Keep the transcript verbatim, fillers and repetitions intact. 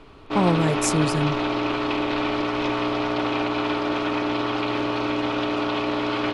All right, Susan.